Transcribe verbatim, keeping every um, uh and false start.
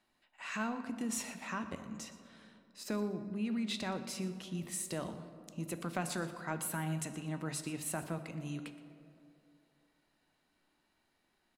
How could this have happened? So we reached out to Keith Still. He's a professor of crowd science at the University of Suffolk in the U K.